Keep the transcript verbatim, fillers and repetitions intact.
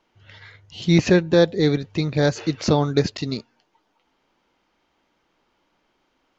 He said that everything has its own destiny.